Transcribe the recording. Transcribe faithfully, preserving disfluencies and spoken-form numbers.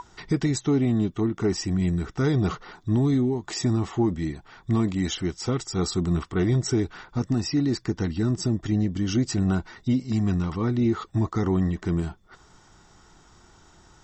Эта история не только о семейных тайнах, но и о ксенофобии. Многие швейцарцы, особенно в провинции, относились к итальянцам пренебрежительно и именовали их макаронниками.